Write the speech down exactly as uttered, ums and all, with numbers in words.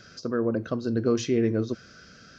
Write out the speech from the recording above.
customer when it comes to negotiating as